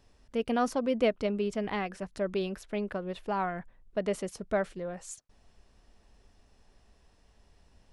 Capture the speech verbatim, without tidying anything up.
They can also be dipped in beaten eggs after being sprinkled with flour, but this is superfluous.